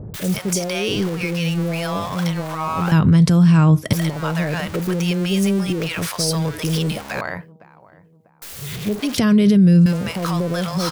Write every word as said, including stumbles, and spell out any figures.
And today we are getting real and raw about mental health and motherhood with the amazingly beautiful soul Nikki Neubauer. Nikki founded a movement called Little